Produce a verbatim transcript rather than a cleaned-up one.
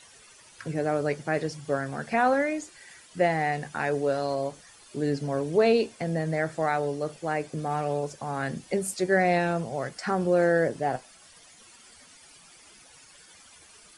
because I was like, if I just burn more calories, then I will lose more weight, and then therefore I will look like the models on Instagram or Tumblr that